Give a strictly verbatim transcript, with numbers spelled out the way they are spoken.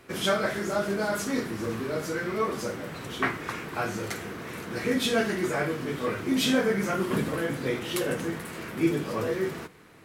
אפשר להכריז על מדינה עצמית, כי זו מדינה צריכה לא רוצה ככה. אז לכן שאלת הגזענות מתעוררת. אם שאלת הגזענות מתעוררת בהקשר הזה, היא מתעוררת